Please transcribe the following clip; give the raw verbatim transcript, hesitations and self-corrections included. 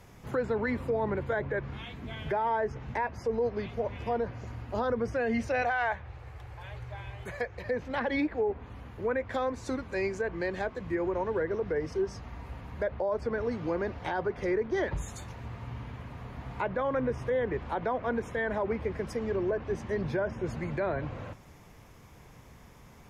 prison reform and the fact that guys absolutely one hundred percent, he said hi. It's not equal when it comes to the things that men have to deal with on a regular basis that ultimately women advocate against. I don't understand it. I don't understand how we can continue to let this injustice be done.